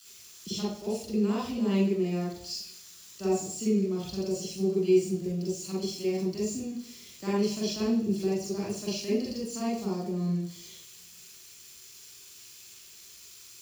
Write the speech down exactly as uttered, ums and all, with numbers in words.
ich habe oft im Nachhinein gemerkt, dass es Sinn gemacht hat, dass ich wo gewesen bin. Das habe ich währenddessen gar nicht verstanden, vielleicht sogar als verschwendete Zeit wahrgenommen.